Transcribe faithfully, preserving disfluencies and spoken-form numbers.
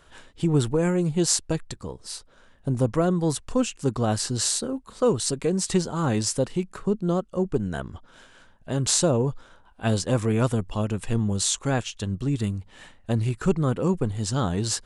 He was wearing his spectacles, and the brambles pushed the glasses so close against his eyes that he could not open them, and so, as every other part of him was scratched and bleeding, and he could not open his eyes,